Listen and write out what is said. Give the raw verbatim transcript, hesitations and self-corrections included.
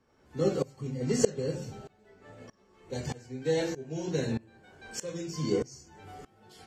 not of Queen Elizabeth, that has been there for more than seventy years,